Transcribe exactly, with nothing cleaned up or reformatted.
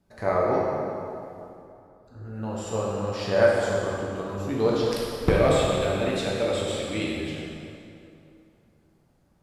cavo, non sono uno chef, soprattutto non sui dolci, però se mi dà una ricetta la so seguire.